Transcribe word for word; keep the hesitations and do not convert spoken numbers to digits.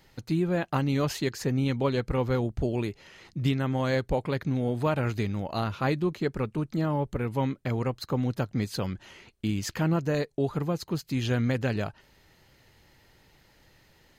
a ni Osijek se nije bolje proveo u Puli. Dinamo je pokleknuo u Varaždinu, a Hajduk je protutnjao prvom europskom utakmicom. I iz Kanade u Hrvatsku stiže medalja.